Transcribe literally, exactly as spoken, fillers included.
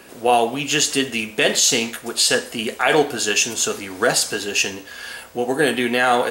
While we just did the bench sync, which set the idle position, so the rest position, what we're going to do now